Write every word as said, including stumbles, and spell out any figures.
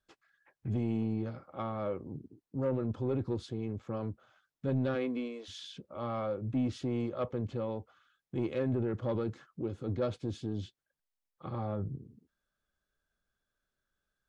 the uh, Roman political scene from the nineties uh, B C up until the end of the Republic with Augustus's uh,